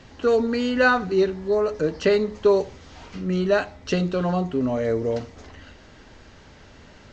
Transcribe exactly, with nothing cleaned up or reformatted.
centomila centonovantuno euro.